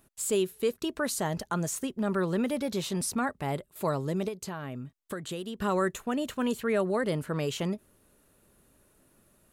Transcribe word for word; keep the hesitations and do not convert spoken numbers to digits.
Save fifty percent on the Sleep Number limited edition smart bed for a limited time. For J D Power twenty twenty-three award information,